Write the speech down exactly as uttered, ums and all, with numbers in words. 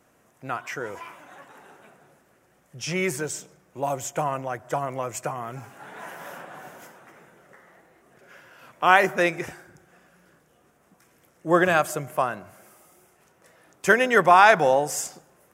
Not true. Jesus loves Don like Don loves Don. I think we're going to have some fun. Turn in your Bibles